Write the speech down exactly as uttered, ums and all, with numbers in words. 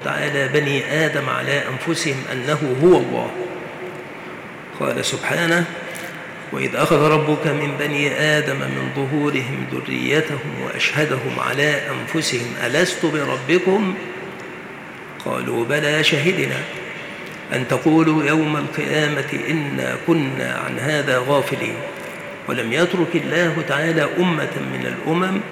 على بني آدم على أنفسهم أنه هو الله. قال سبحانه: وإذ أخذ ربك من بني آدم من ظهورهم ذريتهم وأشهدهم على أنفسهم ألست بربكم قالوا بلى شهدنا أن تقولوا يوم القيامة إنا كنا عن هذا غافلين. ولم يترك الله تعالى أمة من الأمم